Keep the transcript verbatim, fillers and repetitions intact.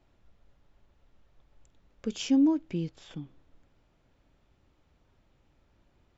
почему пиццу